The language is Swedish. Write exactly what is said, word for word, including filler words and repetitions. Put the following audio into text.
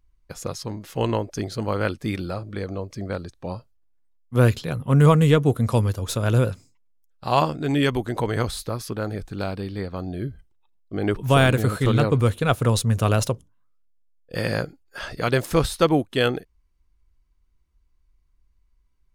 som från någonting som var väldigt illa blev någonting väldigt bra. Verkligen. Och nu har nya boken kommit också, eller hur? Ja, den nya boken kom i höstas och den heter Lär dig leva nu. Vad är det för skillnad på böckerna för de som inte har läst dem? Eh, ja, den första boken